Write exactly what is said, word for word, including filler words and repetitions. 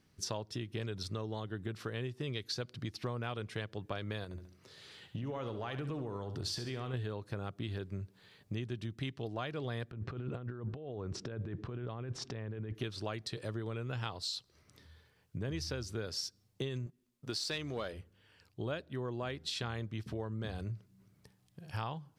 Salty again, it is no longer good for anything except to be thrown out and trampled by men. You are the light of the world. A city on a hill cannot be hidden. Neither do people light a lamp and put it under a bowl. Instead, they put it on its stand, and it gives light to everyone in the house. And then he says this, in the same way, let your light shine before men. How?